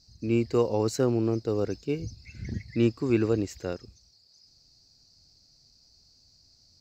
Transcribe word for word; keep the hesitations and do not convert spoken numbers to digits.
నీతో అవసరం ఉన్నంత వరకే నీకు విలువనిస్తారు.